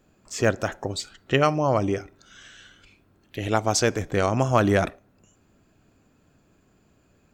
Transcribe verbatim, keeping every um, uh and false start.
ciertas cosas. ¿Qué vamos a validar? ¿Qué es la fase de testeo? Vamos a validar